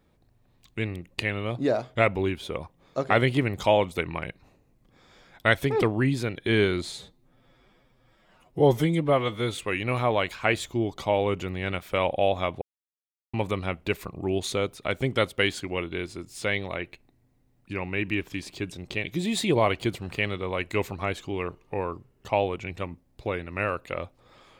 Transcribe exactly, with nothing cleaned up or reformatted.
In Canada? Yeah. I believe so. Okay. I think even college they might. And I think hmm. the reason is, well, think about it this way. You know how like high school, college, and the N F L all have, like, some of them have different rule sets? I think that's basically what it is. It's saying like, you know, maybe if these kids in Canada, because you see a lot of kids from Canada like go from high school or, or college and come play in America.